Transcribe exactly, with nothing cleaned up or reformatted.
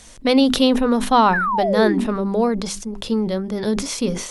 Many came from afar, but none from a more distant kingdom than Odysseus.